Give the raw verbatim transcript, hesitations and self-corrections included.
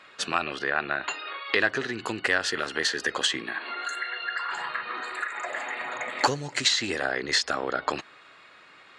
las manos de Ana en aquel rincón que hace las veces de cocina. Cómo quisiera en esta hora